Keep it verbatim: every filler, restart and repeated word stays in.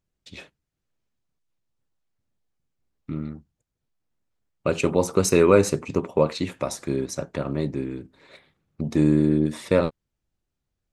Hmm. Ouais, tu penses quoi? C'est ouais, c'est plutôt proactif parce que ça permet de de faire